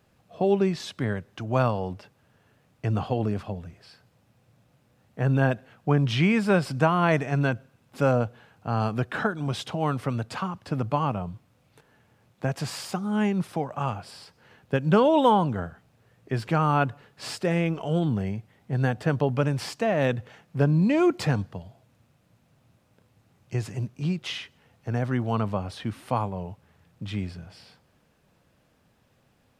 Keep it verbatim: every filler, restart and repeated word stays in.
Holy Spirit dwelled in the Holy of Holies. And that when Jesus died and the, the, uh, the curtain was torn from the top to the bottom, that's a sign for us that no longer is God staying only in that temple, but instead the new temple is in each and every one of us who follow Jesus.